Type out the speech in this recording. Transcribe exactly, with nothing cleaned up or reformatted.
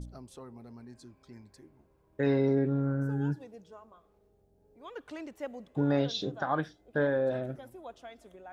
I'm sorry, madam. I need to clean the table. Um, so what's with the drama? You want to clean the table? ماشي. انت عارف